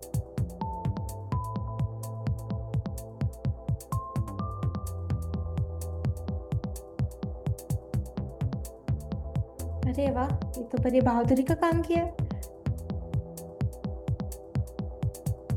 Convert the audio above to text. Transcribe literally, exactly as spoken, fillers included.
अरे वाह! ये तो बड़ी बहादुरी का काम किया है।